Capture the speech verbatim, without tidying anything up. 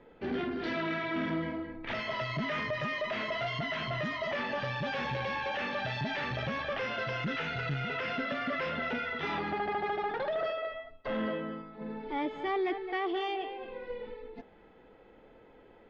ऐसा लगता है